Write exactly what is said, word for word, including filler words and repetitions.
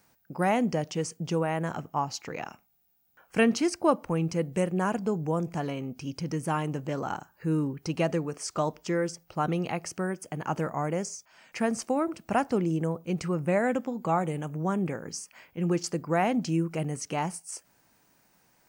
Grand Duchess Joanna of Austria. Francesco appointed Bernardo Buontalenti to design the villa, who, together with sculptors, plumbing experts, and other artists, transformed Pratolino into a veritable garden of wonders in which the Grand Duke and his guests